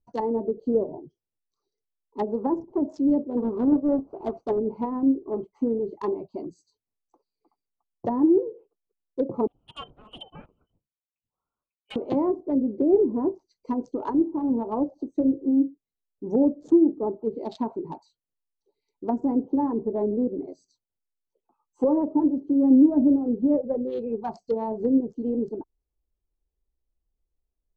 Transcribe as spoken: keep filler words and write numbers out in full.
deiner Bekehrung. Also was passiert, wenn du Jesus als deinen Herrn und König anerkennst? Dann bekommst du, und erst wenn du den hast, kannst du anfangen herauszufinden, wozu Gott dich erschaffen hat, was sein Plan für dein Leben ist. Vorher konntest du ja nur hin und her überlegen, was der Sinn des Lebens im